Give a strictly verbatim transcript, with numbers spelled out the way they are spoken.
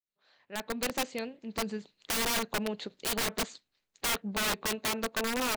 la conversación, entonces te agradezco mucho. Igual pues te voy contando cómo va